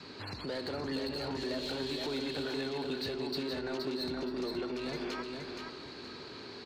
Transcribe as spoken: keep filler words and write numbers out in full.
Background लेके हम black colour की कोई भी कलर ले लो, पिक्चर नीचे ही रहना, कोई कोई प्रॉब्लम नहीं है।